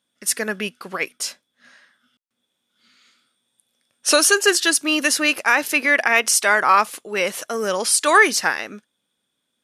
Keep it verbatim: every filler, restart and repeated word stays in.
It's going to be great. So since it's just me this week, I figured I'd start off with a little story time.